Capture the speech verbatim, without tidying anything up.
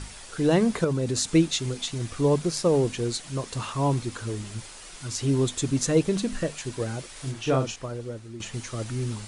Krylenko made a speech in which he implored the soldiers not to harm Dukhonin, as he was to be taken to Petrograd and judged by the Revolutionary Tribunal.